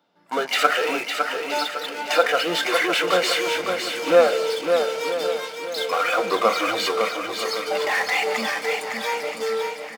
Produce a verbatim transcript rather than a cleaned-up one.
ما انت فاكر ايه؟ انت فاكر ايه؟ انت فاكر فلوس فلوس وبس وبس لا لا لا اسمع الحب برضه الحب برضه انت هتحبني